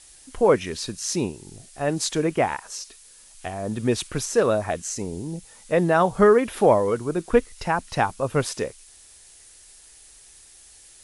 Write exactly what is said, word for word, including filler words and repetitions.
Porges had seen, and stood aghast, and Miss Priscilla had seen, and now hurried forward with a quick tap-tap of her stick.